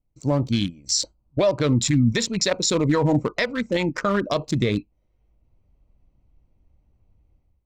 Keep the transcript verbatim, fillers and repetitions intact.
Flunkies. Welcome to this week's episode of Your Home for everything current, up to date,